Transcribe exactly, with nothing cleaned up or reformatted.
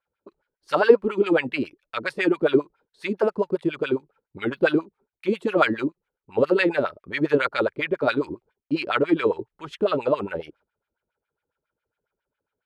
సాలెపురుగులు వంటి అకశేరుకలు, సీతాకోక చిలుకలు, మిడుతలు, కీచురాళ్ళు మొదలైన వివిధ రకాల కీటకాలు ఈ అడవిలో పుష్కలంగా ఉన్నాయి.